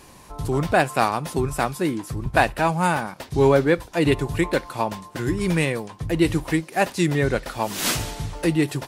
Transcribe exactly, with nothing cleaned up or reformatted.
ศูนย์ แปด สาม ศูนย์ สาม สี่ ศูนย์ แปด เก้า ห้า ดับเบิลยู ดับเบิลยู ดับเบิลยู ดอท ไอเดีย ทู คลิก ดอท คอม หรืออีเมล ไอเดีย ทู คลิก แอท จีเมล ดอท คอม ไอเดีย ทู